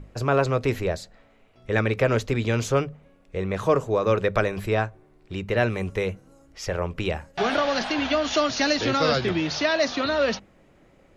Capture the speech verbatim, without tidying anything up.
Las malas noticias. El americano Stevie Johnson, el mejor jugador de Palencia, literalmente se rompía. Buen robo de Stevie Johnson, se ha lesionado Stevie, se ha lesionado Stevie.